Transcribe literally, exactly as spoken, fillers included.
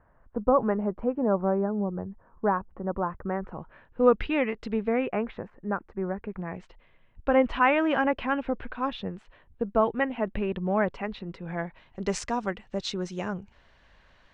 The boatman had taken over a young woman, wrapped in a black mantle, who appeared to be very anxious not to be recognized, but entirely on account of her precautions, the boatman had paid more attention to her and discovered that she was young.